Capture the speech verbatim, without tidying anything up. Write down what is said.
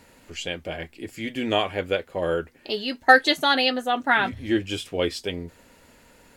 percent back. If you do not have that card... And you purchase on Amazon Prime. You're just wasting